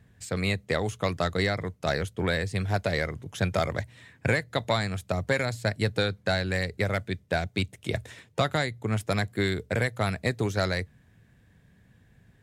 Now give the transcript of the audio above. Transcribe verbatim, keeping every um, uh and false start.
miettiä, uskaltaako jarruttaa, jos tulee esim. Hätäjarrutuksen tarve. Rekka painostaa perässä ja tööttäilee ja räpyttää pitkiä. Takaikkunasta näkyy rekan etusäle.